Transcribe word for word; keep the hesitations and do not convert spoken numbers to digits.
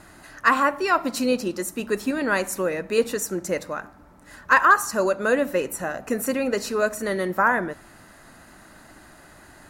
I had the opportunity to speak with human rights lawyer Beatrice Mthethwa. I asked her what motivates her, considering that she works in an environment